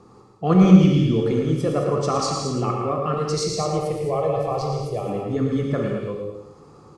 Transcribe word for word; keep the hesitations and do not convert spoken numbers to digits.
Ogni individuo che inizia ad approcciarsi con l'acqua ha necessità di effettuare la fase iniziale di ambientamento.